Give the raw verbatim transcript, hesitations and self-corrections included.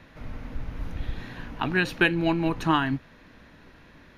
I'm going to spend one more time